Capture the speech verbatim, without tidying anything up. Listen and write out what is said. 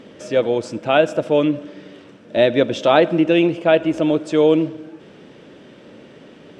sehr großen Teils davon. Wir bestreiten die Dringlichkeit dieser Motion.